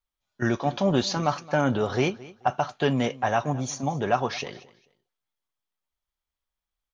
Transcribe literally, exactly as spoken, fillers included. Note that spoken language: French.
Le canton de Saint-Martin-de-Ré appartenait à l'arrondissement de La Rochelle.